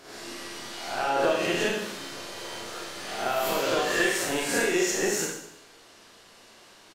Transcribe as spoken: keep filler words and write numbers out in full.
Uh, Doctor Kitchen. Uh, for the doctors, and you can see this, this